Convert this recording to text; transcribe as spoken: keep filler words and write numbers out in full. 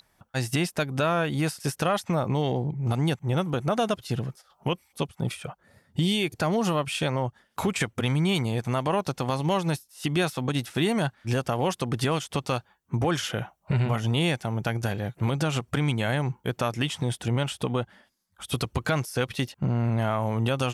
А здесь тогда, если страшно, ну, нет, не надо бояться, надо адаптироваться. Вот, собственно, и все. И к тому же вообще, ну, куча применений. Это, наоборот, это возможность себе освободить время для того, чтобы делать что-то большее, угу. важнее там и так далее. Мы даже применяем. Это отличный инструмент, чтобы что-то поконцептить. У меня даже